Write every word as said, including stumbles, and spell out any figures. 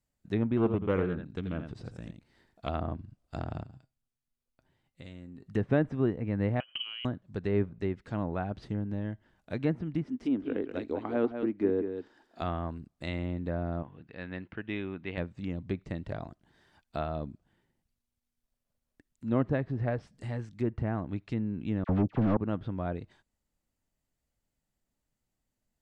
they're going to be a little bit better than, than Memphis, I think. Um, uh, and defensively, again, they have talent, but they've they've kind of lapsed here and there against some decent teams, right? Like Ohio's pretty good, um, and uh, and then Purdue, they have you know Big Ten talent. Um, North Texas has has good talent. We can you know we can open up somebody.